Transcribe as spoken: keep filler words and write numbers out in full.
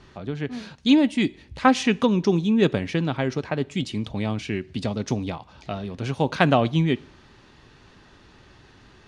啊，就是音乐剧它是更重音乐本身呢，还是说它的剧情同样是比较的重要？呃，有的时候看到音乐。